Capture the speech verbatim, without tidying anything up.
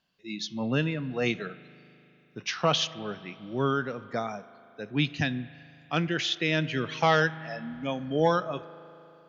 these millennium later, the trustworthy Word of God, that we can understand your heart and know more of